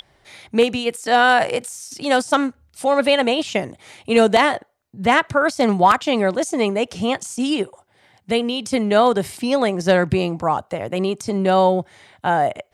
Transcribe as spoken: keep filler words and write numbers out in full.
Maybe it's, uh, it's you know, some form of animation. You know, that that person watching or listening, they can't see you. They need to know the feelings that are being brought there. They need to know uh,